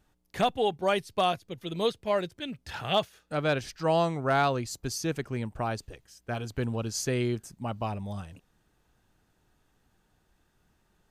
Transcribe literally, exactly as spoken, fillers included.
Couple of bright spots, but for the most part, it's been tough. I've had a strong rally specifically in Prize Picks. That has been what has saved my bottom line.